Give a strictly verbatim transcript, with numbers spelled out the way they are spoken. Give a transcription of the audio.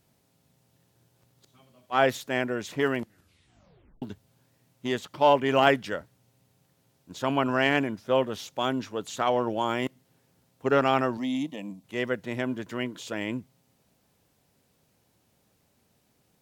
Some of the bystanders hearing, he is called Elijah. And someone ran and filled a sponge with sour wine, put it on a reed, and gave it to him to drink, saying,